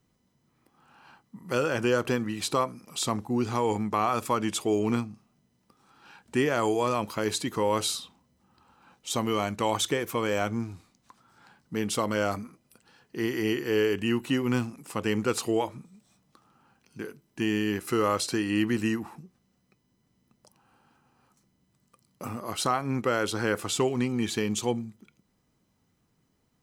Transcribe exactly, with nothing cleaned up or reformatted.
Hvad er det af den visdom, som Gud har åbenbaret for de troende? Det er ordet om Kristi kors, som jo er en dårskab for verden, men som er øh, øh, livgivende for dem, der tror. Det fører os til evigt liv. Og sangen bør altså have forsoningen i centrum.